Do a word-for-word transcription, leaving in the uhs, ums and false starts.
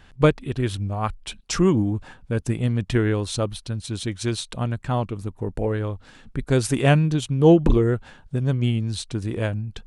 But it is not true that the immaterial substances exist on account of the corporeal, because the end is nobler than the means to the end.